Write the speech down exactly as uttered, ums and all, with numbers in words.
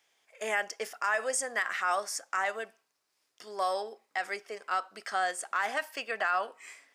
And if I was in that house, I would blow everything up because I have figured out